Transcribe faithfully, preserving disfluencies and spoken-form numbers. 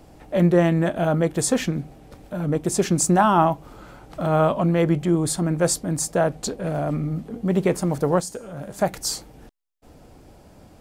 and then uh, make decision, uh, make decisions now uh, on maybe do some investments that um, mitigate some of the worst uh, effects.